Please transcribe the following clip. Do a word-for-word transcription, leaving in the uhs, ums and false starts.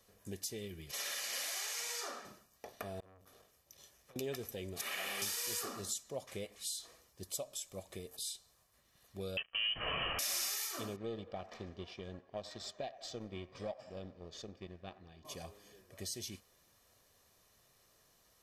material. Um, and the other thing that I found is that the sprockets, the top sprockets, were in a really bad condition. I suspect somebody had dropped them or something of that nature, because as you